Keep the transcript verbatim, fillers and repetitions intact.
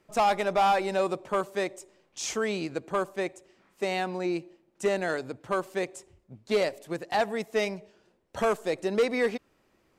Talking about, you know, the perfect tree, the perfect family dinner, the perfect gift, with everything perfect. And maybe you're here